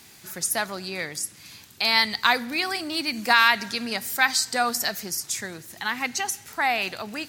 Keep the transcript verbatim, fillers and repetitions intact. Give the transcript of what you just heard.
for several years. And I really needed God to give me a fresh dose of his truth. And I had just prayed a week